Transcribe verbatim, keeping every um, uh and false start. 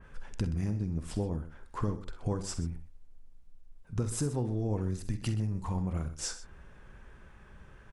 demanding the floor, croaked hoarsely. The Civil War is beginning, comrades.